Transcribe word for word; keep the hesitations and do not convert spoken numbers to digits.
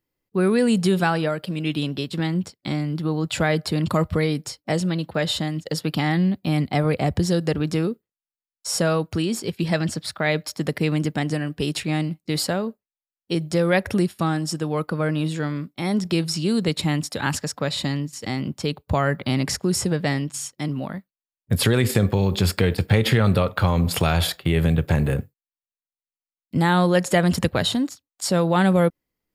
We really do value our community engagement, and we will try to incorporate as many questions as we can in every episode that we do. So please, if you haven't subscribed to the Kyiv Independent on Patreon, do so. It directly funds the work of our newsroom and gives you the chance to ask us questions and take part in exclusive events and more. It's really simple. Just go to patreon.com slash Kyiv Independent. Now let's dive into the questions. So one of our